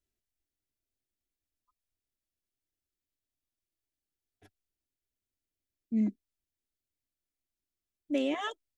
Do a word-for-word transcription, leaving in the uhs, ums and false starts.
Ừ. Bé